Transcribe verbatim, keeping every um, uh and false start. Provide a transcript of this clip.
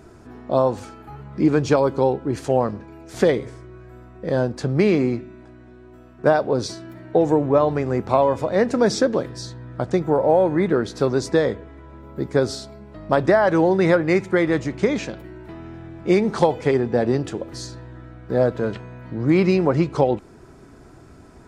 of the evangelical Reformed faith. And to me, that was overwhelmingly powerful. And to my siblings. I think we're all readers till this day. Because my dad, who only had an eighth grade education, inculcated that into us. That uh, reading what he called